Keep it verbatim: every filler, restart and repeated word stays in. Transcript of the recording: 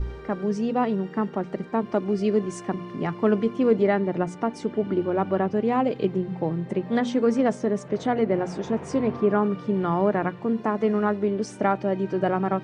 abusiva in un campo altrettanto abusivo di Scampia, con l'obiettivo di renderla spazio pubblico laboratoriale e di incontri. Nasce così la storia speciale dell'associazione Chi Rom Chi No, ora raccontata in un albo illustrato edito dalla Marotta